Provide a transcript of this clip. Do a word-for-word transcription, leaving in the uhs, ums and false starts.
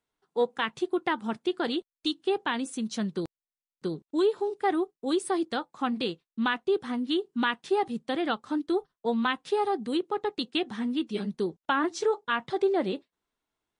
ଓ କାଠିକୁଟା ଭର୍ତ୍ତି କରି ଟିକେ ପାଣି ସିଞ୍ଚନ୍ତୁ। ଉଇ ହୁଙ୍କାରୁ ଉଇ ସହିତ ଖଣ୍ଡେ ମାଟି ଭାଙ୍ଗି ମାଠିଆ ଭିତରେ ରଖନ୍ତୁ ଓ ମାଠିଆର ଦୁଇ ପଟ ଟିକେ ଭାଙ୍ଗି ଦିଅନ୍ତୁ। ପାଞ୍ଚରୁ ଆଠ ଦିନରେ